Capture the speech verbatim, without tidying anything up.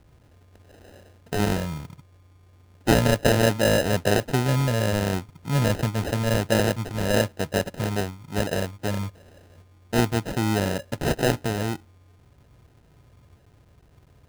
able to uh, extrapolate